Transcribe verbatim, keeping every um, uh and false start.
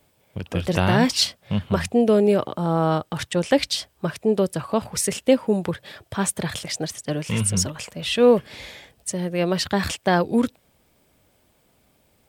удирдаач, магтан дууны орчуулагч, магтан дуу зохиох хүсэлтэй хүн бүр пастор ахлагч нарт зориулагдсан сургалт юм шүү. За тэгээ маш гайхалтай үр